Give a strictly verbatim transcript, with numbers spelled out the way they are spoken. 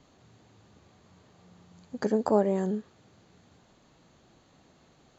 gregorian